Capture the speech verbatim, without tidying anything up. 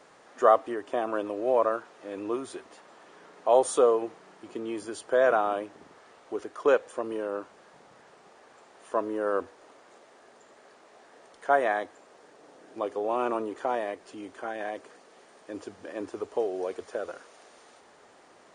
drop your camera in the water and lose it. Also, you can use this pad eye with a clip from your from your kayak, like a line on your kayak to your kayak and to, and to the pole like a tether.